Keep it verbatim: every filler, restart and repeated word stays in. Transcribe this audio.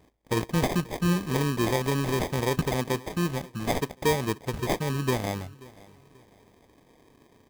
Elle constitue l'une des organisations représentatives du secteur des professions libérales.